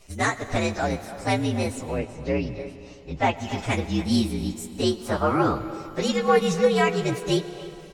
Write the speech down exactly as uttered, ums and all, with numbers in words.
is not dependent on its cleanliness or its dirtiness. In fact, you can kind of view these as each states of a room. But even more, these really aren't even states